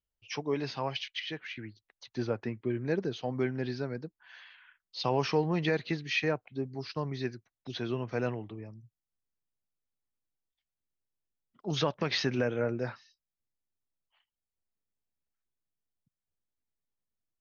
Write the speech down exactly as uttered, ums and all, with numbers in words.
Çok öyle savaş çıkacakmış gibi gitti zaten ilk bölümleri de. Son bölümleri izlemedim. Savaş olmayınca herkes bir şey yaptı. De, boşuna mı izledik bu sezonu falan oldu bir anda. Uzatmak istediler herhalde.